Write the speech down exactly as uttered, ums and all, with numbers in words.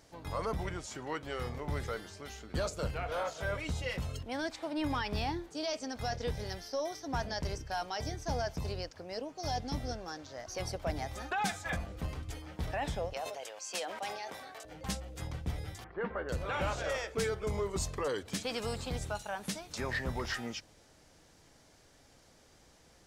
Она будет сегодня, ну вы сами слышали. Ясно? Да, да, шеф. Минуточку внимания. Телятина по трюфельным соусом, одна треска эм один, салат с креветками и рукколой, одно блан-манже. Всем все понятно? Да, шеф. Хорошо, я повторю. Всем понятно? Всем понятно? Да, да, шеф. Ну, я думаю, вы справитесь. Федя, вы учились во Франции? Делать мне больше нечего.